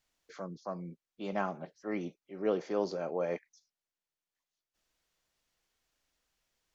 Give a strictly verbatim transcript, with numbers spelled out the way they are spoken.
from from being out in the street. It really feels that way.